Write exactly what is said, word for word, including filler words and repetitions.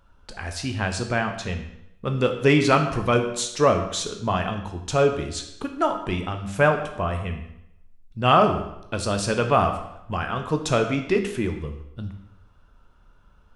as he has about him, and that these unprovoked strokes at my Uncle Toby's could not be unfelt by him. No, as I said above, my Uncle Toby did feel them, and